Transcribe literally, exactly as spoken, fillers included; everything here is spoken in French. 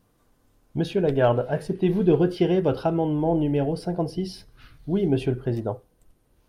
Monsieur Lagarde, acceptez-vous de retirer votre amendement numéro cinquante-six ? Oui, monsieur le président.